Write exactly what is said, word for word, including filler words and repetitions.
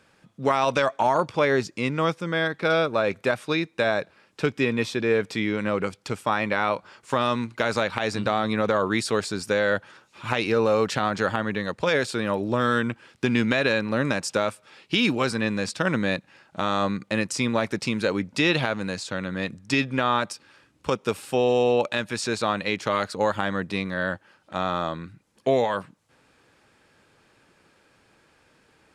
while there are players in North America, like Deathfleet, that took the initiative to, you know, to, to find out from guys like Heisendong, you know, there are resources there, high E L O, Challenger, Heimerdinger players, so, you know, learn the new meta and learn that stuff. He wasn't in this tournament, um, and it seemed like the teams that we did have in this tournament did not put the full emphasis on Aatrox or Heimerdinger, um, or